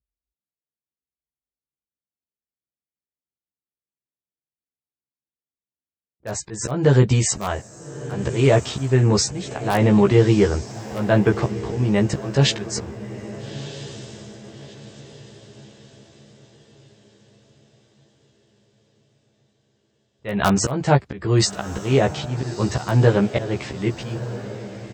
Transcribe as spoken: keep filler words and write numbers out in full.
Das Besondere diesmal: Andrea Kiewel muss nicht alleine moderieren, sondern bekommt prominente Unterstützung. Denn am Sonntag begrüßt Andrea Kiewel unter anderem Eric Philippi,